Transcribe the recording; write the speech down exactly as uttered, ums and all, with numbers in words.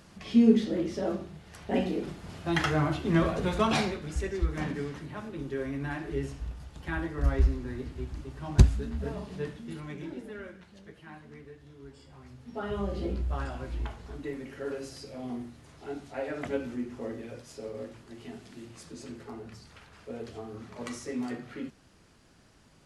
hugely. So thank you. Thank you very much. You know, there's one thing that we said we were going to do, which we haven't been doing, and that is categorizing the, the, the comments that, that, that people are making. Is there a, a category that you would um, Biology. Biology. I'm David Curtis. Um, I'm, I haven't read the report yet, so I, I can't make specific comments. But um, I'll just say my pre